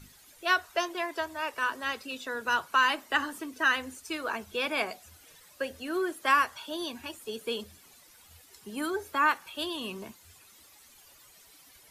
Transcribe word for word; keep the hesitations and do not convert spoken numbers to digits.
Yep, been there, done that, gotten that t-shirt about five thousand times too. I get it. But use that pain. Hi, Stacey. Use that pain